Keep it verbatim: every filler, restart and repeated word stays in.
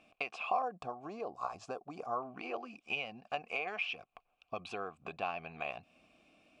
It's hard to realize that we are really in an airship, observed the Diamond Man.